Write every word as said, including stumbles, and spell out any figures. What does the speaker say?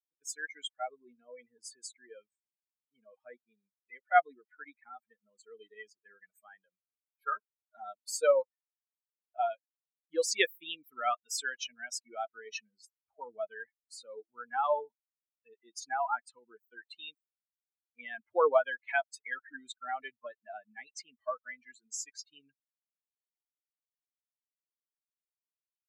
the searchers, probably knowing his history of, you know, hiking, they probably were pretty confident in those early days that they were going to find him. Sure. Uh, so uh, you'll see a theme throughout the search and rescue operation is poor weather. So we're now, it's now October thirteenth, and poor weather kept air crews grounded, but uh, nineteen park rangers and sixteen